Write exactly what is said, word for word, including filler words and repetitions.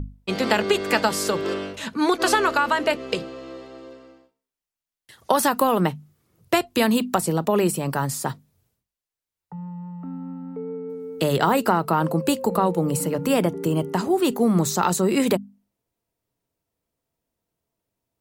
tytär pitkä tossu. Mutta sanokaa vain Peppi. Osa kolme. Peppi on hippasilla poliisien kanssa. Ei aikaakaan, kun pikkukaupungissa jo tiedettiin, että huvikummussa asui yhden